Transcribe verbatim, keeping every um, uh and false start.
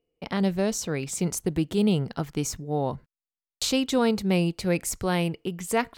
anniversary since the beginning of this war. She joined me to explain exactly